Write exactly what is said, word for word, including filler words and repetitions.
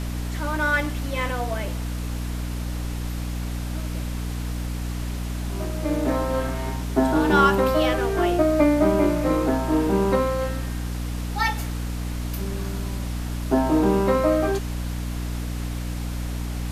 Turn on piano light. Turn off piano light. What?